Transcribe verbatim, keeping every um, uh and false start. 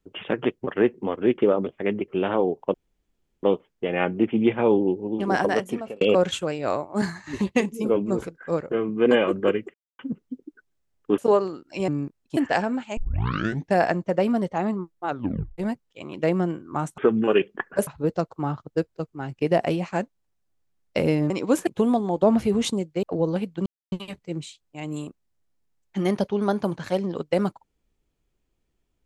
انت شكلك مريت مريتي بقى بالحاجات دي كلها وخلاص، يعني عديتي بيها و- يعني انا وخلصتي قديمة في الكلام. الكار شوية، اه. قديمة رب- في الكار. ربنا يقدرك. بس هو ال- يعني انت اهم حاجة، انت انت دايما اتعامل مع اللي قدامك، يعني دايما مع وصبرك. صاحبتك، مع خطيبتك، مع كده اي حد. آه، يعني بص، طول ما الموضوع ما فيهوش ندية والله الدنيا بتمشي. يعني ان انت طول ما انت متخيل ان اللي قدامك